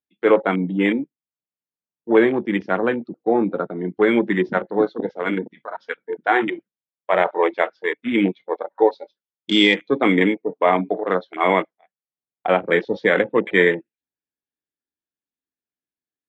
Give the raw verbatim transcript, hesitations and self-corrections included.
pero también pueden utilizarla en tu contra, también pueden utilizar todo eso que saben de ti para hacerte daño, para aprovecharse de ti y muchas otras cosas. Y esto también pues, va un poco relacionado a, a las redes sociales porque